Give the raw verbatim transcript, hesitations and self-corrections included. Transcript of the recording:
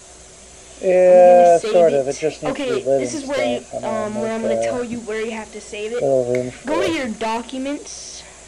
Yeah, sort of. It just needs okay, to be lit this is where you, um, where I'm going to tell you where you have to save it. Go to your documents.